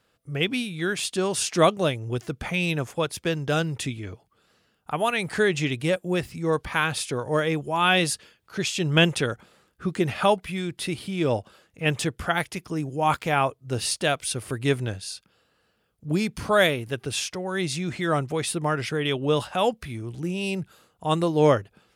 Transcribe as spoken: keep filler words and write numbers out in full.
Maybe you're still struggling with the pain of what's been done to you. I want to encourage you to get with your pastor or a wise Christian mentor who can help you to heal and to practically walk out the steps of forgiveness. We pray that the stories you hear on Voice of the Martyrs Radio will help you lean on the Lord